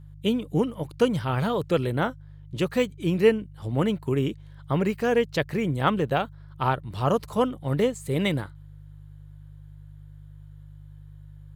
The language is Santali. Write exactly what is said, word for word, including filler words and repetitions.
ᱤᱧ ᱩᱱ ᱚᱠᱛᱚᱧ ᱦᱟᱦᱟᱲᱟ ᱩᱛᱟᱹᱨ ᱞᱮᱱᱟ ᱡᱚᱠᱷᱮᱡ ᱤᱧᱨᱮᱱ ᱦᱚᱢᱚᱱᱤᱧ ᱠᱩᱲᱤ ᱟᱢᱮᱨᱤᱠᱟ ᱨᱮ ᱪᱟᱹᱠᱨᱤᱭ ᱧᱟᱢ ᱞᱮᱫᱟ ᱟᱨ ᱵᱷᱟᱨᱚᱛ ᱠᱷᱚᱱ ᱚᱸᱰᱮᱭ ᱥᱮᱱ ᱮᱱᱟ ᱾